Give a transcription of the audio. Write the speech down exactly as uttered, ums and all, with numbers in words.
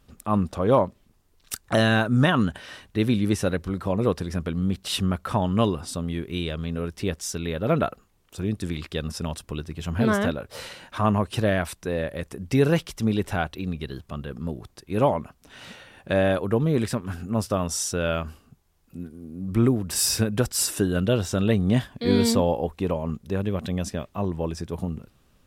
antar jag. Men det vill ju vissa republikaner då, till exempel Mitch McConnell som ju är minoritetsledaren där. Så det är ju inte vilken senatspolitiker som helst Nej. heller. Han har krävt ett direkt militärt ingripande mot Iran. Och de är ju liksom någonstans blods dödsfiender sedan länge, mm. U S A och Iran. Det hade ju varit en ganska allvarlig situation